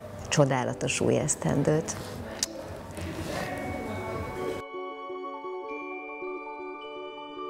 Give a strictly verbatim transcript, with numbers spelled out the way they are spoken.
csodálatos új esztendőt!